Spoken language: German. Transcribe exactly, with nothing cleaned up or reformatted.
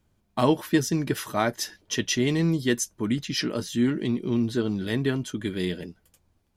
Auch wir sind gefragt, Tschetschenen jetzt politisches Asyl in unseren Ländern zu gewähren.